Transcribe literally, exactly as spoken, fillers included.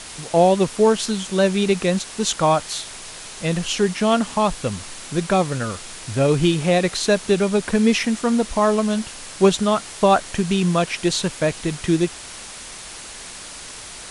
all the forces levied against the Scots, and Sir John Hotham, the governor, though he had accepted of a commission from the Parliament, was not thought to be much disaffected to the